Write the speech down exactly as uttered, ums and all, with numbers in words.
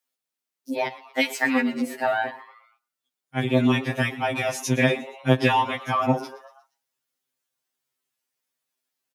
Yeah, thanks for having me, Scott. I'd again like to thank my guest today, Adele McDonald.